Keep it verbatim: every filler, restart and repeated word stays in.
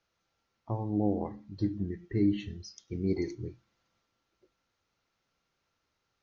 Our Lord, give me patience immediately.